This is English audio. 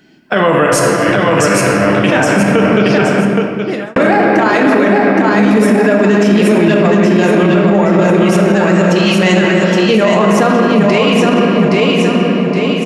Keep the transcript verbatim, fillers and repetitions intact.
I'm over it. I'm over it. Yes. Yes. There are times where times you end up with a team, with a team, a little bit more, but you sometimes a team, and you know, on some days, some days, days.